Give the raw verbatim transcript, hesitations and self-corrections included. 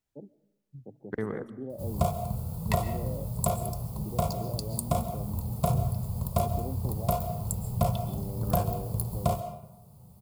كانت ايوه مشكلة ايوه. كبيرة قوي، كبيرة كبيرة بطريقة يعني انت ما تتخيلهاش. فاكر انت وبعض تمام. وكانت